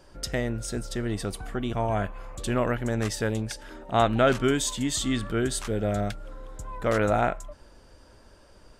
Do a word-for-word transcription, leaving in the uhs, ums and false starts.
ten sensitivity, so it's pretty high. Do not recommend these settings. Um, no boost. Used to use boost, but uh, got rid of that.